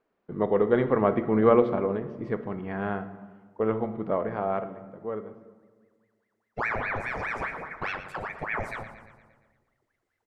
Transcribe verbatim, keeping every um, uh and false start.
Me acuerdo que en informática uno iba a los salones y se ponía con los computadores a darle, ¿te acuerdas?